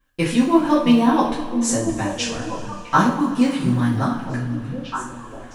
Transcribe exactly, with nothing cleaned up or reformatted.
"If you will help me out," said the bachelor, "I will give you my luck."